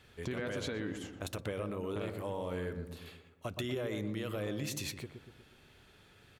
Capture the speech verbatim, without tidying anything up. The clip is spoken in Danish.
Det er værd til seriøst. Altså, der batter noget, ja. ikke? Og, øh, og det er en mere realistisk